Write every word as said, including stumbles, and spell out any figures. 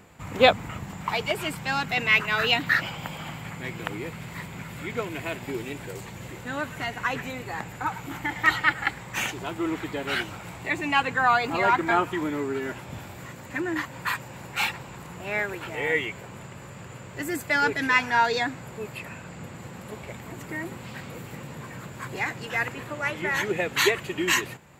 Yep. All right, this is Philip and Magnolia. Magnolia, you don't know how to do an intro. Philip says I do that. Oh. I'll go look at that other one. There's another girl in here. I like the mouthy one over there. Come on. There we go. There you go. This is Philip and Magnolia. Good job. Okay. That's good. Yeah, you got to be polite. You, you have yet to do this.